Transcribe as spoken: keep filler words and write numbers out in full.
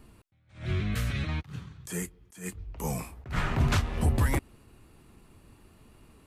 Tick, tick, boom. We'll bring it.